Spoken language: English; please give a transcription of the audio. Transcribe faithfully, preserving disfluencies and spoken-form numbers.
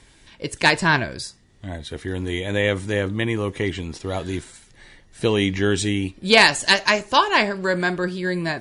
It's Gaetano's. All right, so if you're in the... And they have they have many locations throughout the F- Philly, Jersey... Yes, I, I thought I remember hearing that